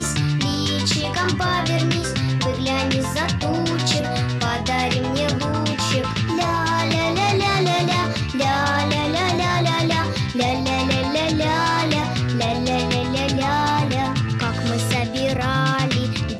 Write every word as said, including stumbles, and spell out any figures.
Личиком повернись, выгляни за тучек, подари мне лучик. Ля-ля-ля-ля-ля-ля, ля-ля-ля-ля-ля-ля, ля-ля-ля-ля-ля-ля, ля-ля-ля-ля-ля-ля. Как мы собирали